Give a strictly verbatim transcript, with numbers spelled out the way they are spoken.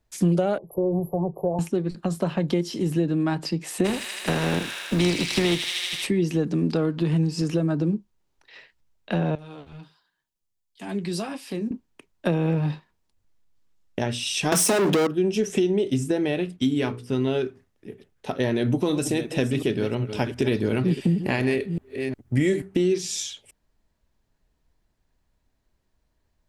Aslında sana kıyasla biraz daha geç izledim Matrix'i. Ee, bir, iki ve üçü izledim. Dördü henüz izlemedim. Ee, yani güzel film. Ee, Ya şahsen dördüncü filmi izlemeyerek iyi yaptığını ta- yani bu konuda seni tebrik ediyorum, takdir ediyorum. hı hı, Yani e, büyük bir